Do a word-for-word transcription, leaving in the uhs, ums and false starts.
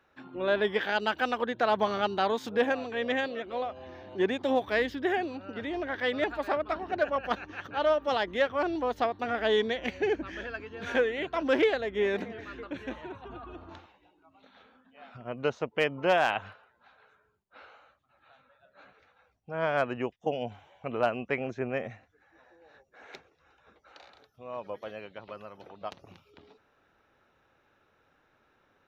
Mulai dari kekanakan aku ditarabangkan terus sudahan kainihan ya kalau jadi tuh hokai sudahan. Jadi yang kakak ini pesawat aku kada apa-apa. Ada apa lagi aku kan bawa pesawat nang kakak ini. Tambahin lagi aja. Iya, tambahin lagi. Ada sepeda. Nah, ada jukung, ada lanting di sini. Oh, bapaknya gagah bener bakudak.